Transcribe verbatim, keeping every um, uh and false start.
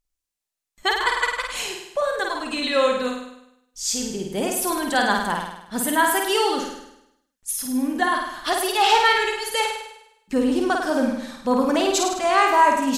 Bu anlama mı geliyordu? Şimdi de sonuncu anahtar. Hazırlansak iyi olur. Sonunda hazine hemen önümüzde. Görelim bakalım babamın en çok değer verdiği